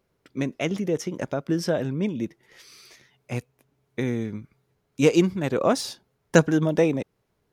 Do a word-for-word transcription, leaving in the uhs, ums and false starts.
men alle de der ting er bare blevet så almindeligt, at øh, ja, enten er det os, der er blevet mondane,